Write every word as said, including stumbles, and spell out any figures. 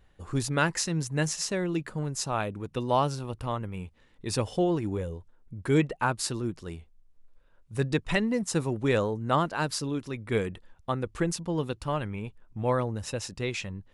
whose maxims necessarily coincide with the laws of autonomy, is a holy will, good absolutely. The dependence of a will not absolutely good on the principle of autonomy, moral necessitation,